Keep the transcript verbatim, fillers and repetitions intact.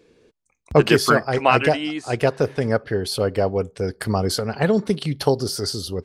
Okay, so I, I, got, I got the thing up here, so I got what the commodities are. I don't think you told us this is what